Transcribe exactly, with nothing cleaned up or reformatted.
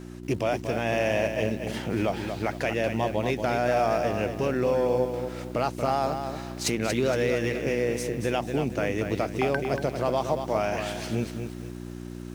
y puedas tener en los, las calles más bonitas en el pueblo, plazas. Sin la ayuda de, de, de la Junta y Diputación, estos trabajos pues